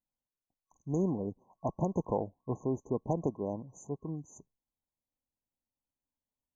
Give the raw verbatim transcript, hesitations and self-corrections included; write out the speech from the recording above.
Namely, a pentacle refers to a pentagram circums